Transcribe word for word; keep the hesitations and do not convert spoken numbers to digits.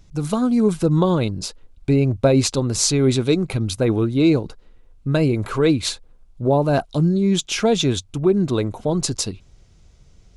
The value of the mines, being based on the series of incomes they will yield, may increase, while their unused treasures dwindle in quantity.